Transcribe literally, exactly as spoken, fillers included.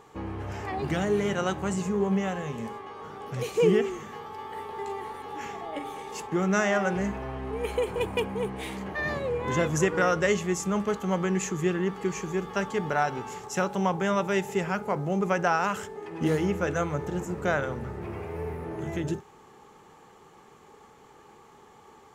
Galera, ela quase viu o Homem-Aranha. Aqui. Espionar ela, né? Eu já avisei pra ela dez vezes, não pode tomar banho no chuveiro ali, porque o chuveiro tá quebrado. Se ela tomar banho, ela vai ferrar com a bomba, vai dar ar. E aí vai dar uma treta do caramba. Não acredito.